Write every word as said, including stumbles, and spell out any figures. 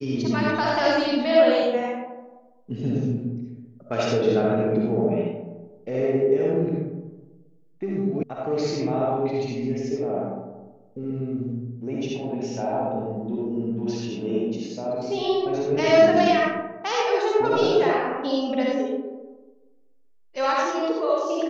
Chamar de pastelzinho de Belém, né? Pastel de nata é muito bom, velho. É, é um, tem um gosto aproximado, que eu diria, sei lá, um leite condensado, um, do- um doce de leite, sabe? Sim, Mais ou menos é, eu também isso. acho. É, eu já comi Gosta? já aqui em Brasília. Eu acho muito bom, sim.